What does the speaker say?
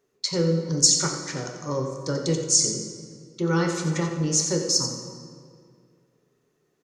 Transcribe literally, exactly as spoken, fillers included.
tone and structure of Doitotsu, derived from Japanese folk song.